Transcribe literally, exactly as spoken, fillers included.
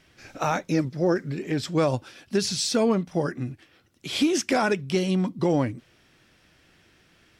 uh, important as well. This is so important. He's got a game going.